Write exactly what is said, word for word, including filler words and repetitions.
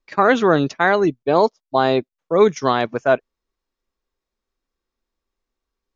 cars were entirely built by ProDrive without